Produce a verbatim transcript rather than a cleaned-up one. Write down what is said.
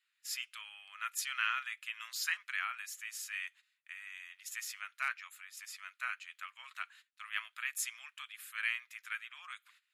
sito nazionale che non sempre ha le stesse, eh, gli stessi vantaggi, offre gli stessi vantaggi. Talvolta troviamo prezzi molto differenti tra di loro e